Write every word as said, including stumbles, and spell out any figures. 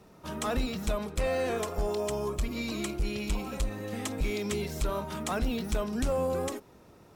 I need some L O V E. Give me some, I need some love.